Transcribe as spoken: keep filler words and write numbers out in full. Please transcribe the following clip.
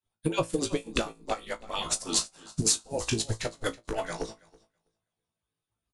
Enough has been done by your masters, and sport is becoming a broil.